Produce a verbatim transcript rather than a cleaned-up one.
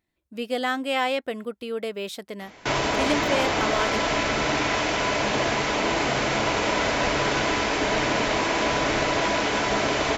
വികലാംഗയായ പെൺകുട്ടിയുടെ വേഷത്തിന് ഫിലിംഫെയർ അവാർഡിൽ